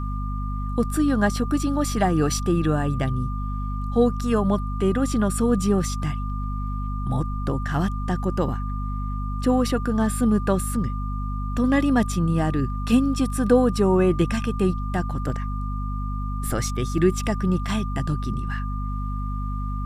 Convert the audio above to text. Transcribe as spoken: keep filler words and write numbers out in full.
おつゆが食事ごしらえをしている間にほうきを持って路地の掃除をしたり、もっと変わったことは朝食が済むとすぐ隣町にある剣術道場へ出かけていったことだ。そして昼近くに帰った時には